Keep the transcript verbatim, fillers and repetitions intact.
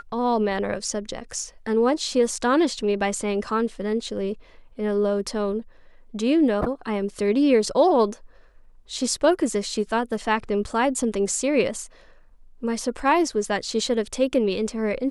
all manner of subjects, and once she astonished me by saying confidentially, in a low tone, "Do you know I am thirty years old?" She spoke as if she thought the fact implied something serious. My surprise was that she should have taken me into her